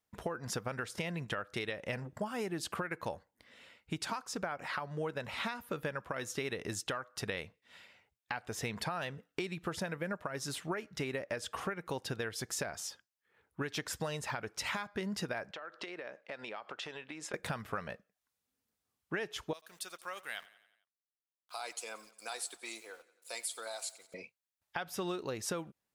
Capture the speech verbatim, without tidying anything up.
importance of understanding dark data and why it is critical. He talks about how more than half of enterprise data is dark today. At the same time, eighty percent of enterprises rate data as critical to their success. Rich explains how to tap into that dark data and the opportunities that come from it. Rich, welcome to the program. Hi, Tim. Nice to be here. Thanks for asking me. Absolutely. So,